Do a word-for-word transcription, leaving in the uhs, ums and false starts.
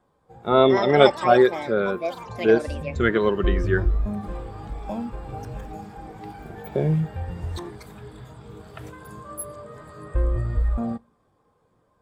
Um, I'm gonna tie it to this to make it a little bit easier. Okay.